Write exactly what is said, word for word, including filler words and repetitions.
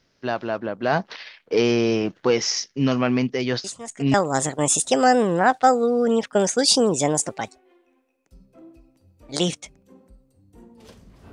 bla, bla, bla, bla, eh, pues normalmente ellos... Естественно, сказал, лазерная система, на полу ни в коем случае нельзя наступать. Лифт.